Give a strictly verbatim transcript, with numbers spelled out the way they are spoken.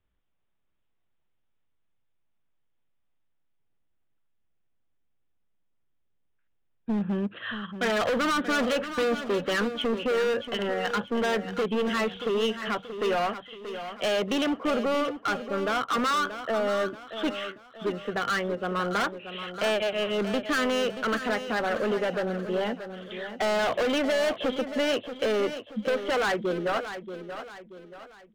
Hı hı. Ee, o zaman sana direkt Friends diyeceğim. Çünkü e, aslında dediğin her şeyi kapsıyor. E, bilim kurgu aslında ama e, suç dizisi de aynı zamanda. E, bir tane ana karakter var, Olivia Dunham diye. E, Olivia'ya çeşitli e, dosyalar geliyor.